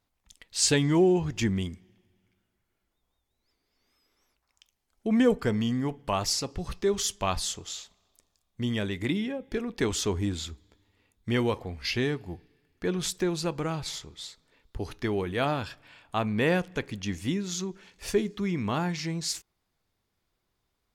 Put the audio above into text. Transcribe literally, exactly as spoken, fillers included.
Senhor de mim. O meu caminho passa por teus passos, minha alegria pelo teu sorriso, meu aconchego pelos teus abraços, por teu olhar, a meta que diviso, feito imagens